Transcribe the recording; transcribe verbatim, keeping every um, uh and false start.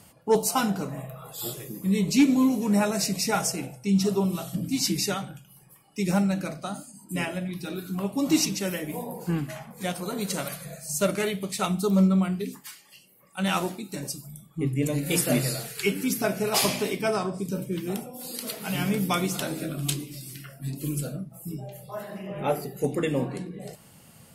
प्रोत्साहन करणं, म्हणजे जी मूळ गुन्ह्याला शिक्षा असेल तीनशे दोन ला ती शिक्षा तिघांना करता न्यायालयाने विचारलं तुम्हाला कोणती शिक्षा द्यावी याकरता विचार आहे. सरकारी पक्ष आमचं म्हणणं मांडेल आणि आरोपी त्यांचं म्हणणं. एकतीस तारखेला फक्त एकाच आरोपीतर्फे होईल आणि आम्ही बावीस तारखेला तुमचं आज खोपडे नव्हते.